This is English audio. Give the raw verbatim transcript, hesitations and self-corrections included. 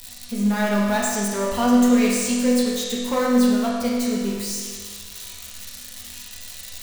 His marital breast is the repository of secrets which decorum is reluctant to abuse.